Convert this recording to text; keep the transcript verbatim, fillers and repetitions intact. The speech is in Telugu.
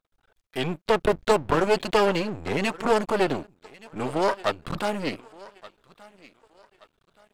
ఇంత పెద్ద బరువెత్తుతావని నేనెప్పుడూ అనుకోలేదు. నువ్వో అద్భుతానివి.